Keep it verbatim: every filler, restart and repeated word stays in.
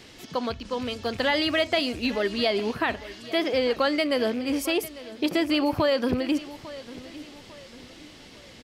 como tipo me encontré la libreta y, y volví a dibujar. Este es el Golden de dos mil dieciséis y este es dibujo de dos mil dieciséis.